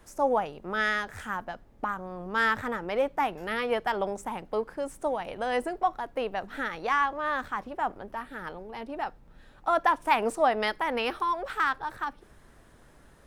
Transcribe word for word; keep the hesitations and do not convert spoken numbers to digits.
สวยมากค่ะแบบปังมากขนาดไม่ได้แต่งหน้าเยอะแต่ลงแสงปุ๊บคือสวยเลยซึ่งปกติแบบหายากมากค่ะที่แบบมันจะหาโรงแรมที่แบบเออจัดแสงสวยแม้แต่ในห้องพักอะค่ะ